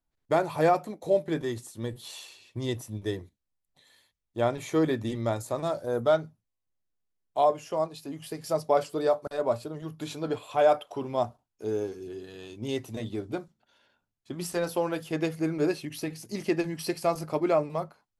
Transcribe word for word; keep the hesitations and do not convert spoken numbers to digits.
Ben hayatımı komple değiştirmek niyetindeyim. Yani şöyle diyeyim ben sana. e, Ben abi şu an işte yüksek lisans başvuruları yapmaya başladım. Yurt dışında bir hayat kurma e, niyetine girdim. Şimdi bir sene sonraki hedeflerimde de işte yüksek, ilk hedefim yüksek lisansı kabul almak.